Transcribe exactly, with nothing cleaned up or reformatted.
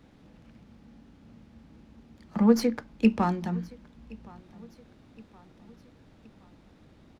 ротик и панда